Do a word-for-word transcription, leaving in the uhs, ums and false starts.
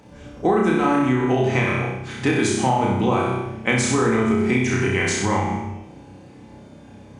Order the nine-year-old Hannibal dip his palm in blood and swear an oath of hatred against Rome.